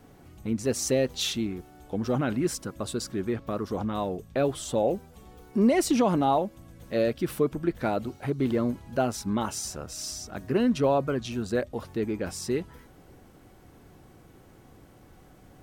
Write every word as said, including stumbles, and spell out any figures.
Em dezessete, como jornalista, passou a escrever para o jornal El Sol. Nesse jornal é que foi publicado Rebelião das Massas, a grande obra de José Ortega y Gasset.